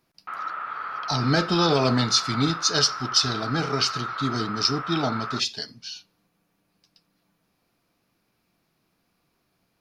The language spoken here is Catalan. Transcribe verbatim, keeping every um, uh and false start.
El mètode d'elements finits és potser la més restrictiva i més útil al mateix temps.